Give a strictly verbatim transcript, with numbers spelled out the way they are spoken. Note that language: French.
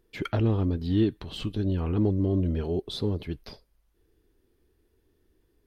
Monsieur Alain Ramadier, pour soutenir l'amendement numéro cent vingt-huit.